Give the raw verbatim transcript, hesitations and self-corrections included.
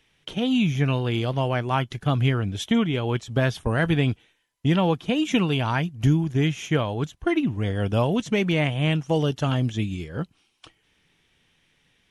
occasionally, although I like to come here in the studio, it's best for everything. You know, occasionally I do this show. It's pretty rare, though. It's maybe a handful of times a year.